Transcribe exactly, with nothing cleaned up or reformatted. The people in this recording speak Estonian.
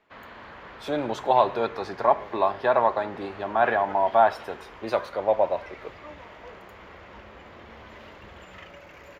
Sündmuskohal töötasid Rapla, Järvakandi ja Märjamaa päästjad, lisaks ka vabatahtlikud.